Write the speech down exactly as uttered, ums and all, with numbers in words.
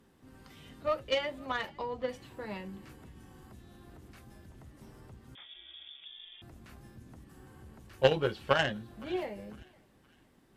Who is my oldest friend? Oldest friend? Yeah.